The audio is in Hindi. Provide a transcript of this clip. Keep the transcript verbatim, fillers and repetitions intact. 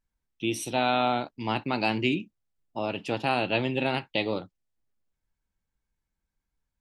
तीसरा महात्मा गांधी और चौथा रविंद्रनाथ टैगोर।